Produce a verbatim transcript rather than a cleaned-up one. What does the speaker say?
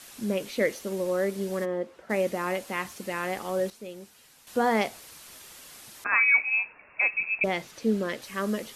make sure it's the Lord. You want to pray about it, fast about it, all those things. But, yes, too much. How much